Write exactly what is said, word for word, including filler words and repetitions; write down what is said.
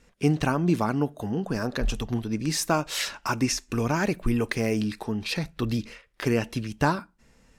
entrambi vanno comunque anche a un certo punto di vista ad esplorare quello che è il concetto di creatività